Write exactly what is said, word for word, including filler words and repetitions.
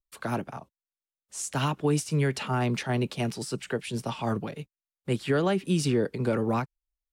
forgot about. Stop wasting your time trying to cancel subscriptions the hard way. Make your life easier and go to rock